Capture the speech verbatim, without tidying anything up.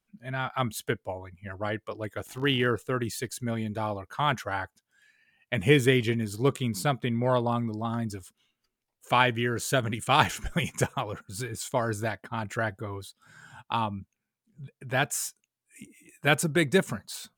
and I, I'm spitballing here, right? But like a three-year, thirty-six million dollars contract, and his agent is looking something more along the lines of five years, seventy-five million dollars as far as that contract goes. Um, that's that's a big difference.